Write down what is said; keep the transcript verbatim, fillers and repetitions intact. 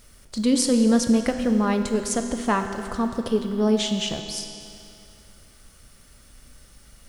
To do so, you must make up your mind to accept the fact of complicated relationships.